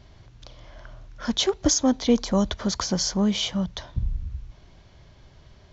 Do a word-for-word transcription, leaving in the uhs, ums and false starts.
хочу посмотреть отпуск за свой счет